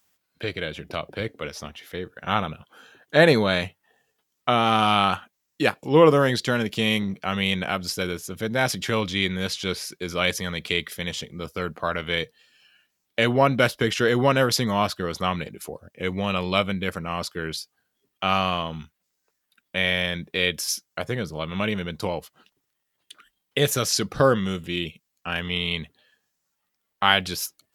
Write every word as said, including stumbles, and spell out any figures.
pick it as your top pick, but it's not your favorite. I don't know. Anyway, uh, yeah, Lord of the Rings, Return of the King. I mean, I've just said it's a fantastic trilogy, and this just is icing on the cake, finishing the third part of it. It won Best Picture. It won every single Oscar it was nominated for. It won eleven different Oscars. Um, and it's, I think it was eleven. It might even have been twelve. It's a superb movie. I mean, I just,